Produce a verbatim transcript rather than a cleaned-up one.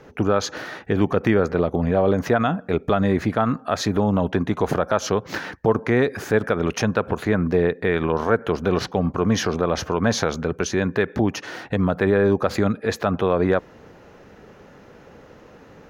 estructuras educativas de la Comunidad Valenciana, el Plan Edificant ha sido un auténtico fracaso porque cerca del ochenta por ciento de eh, los retos, de los compromisos, de las promesas del presidente Puig en materia de educación están todavía